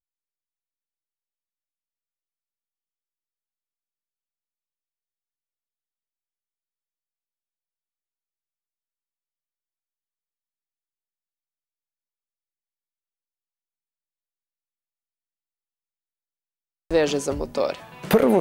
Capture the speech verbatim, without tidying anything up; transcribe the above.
veže za motore? Prvo